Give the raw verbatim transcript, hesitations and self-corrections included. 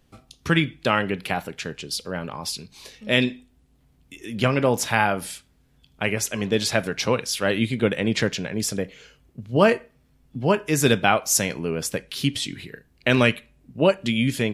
pretty darn good Catholic churches around Austin. And young adults have, I guess, I mean, they just have their choice, right? You could go to any church on any Sunday. What, what is it about Saint Louis that keeps you here? And like, what do you think